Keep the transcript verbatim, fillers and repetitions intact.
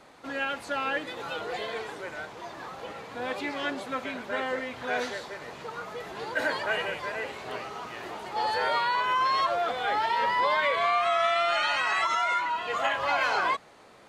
On the outside. thirty-one's looking very close.